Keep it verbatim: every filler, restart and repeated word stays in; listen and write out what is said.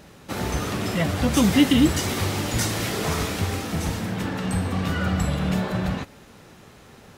Nè, cho tùng tí tí.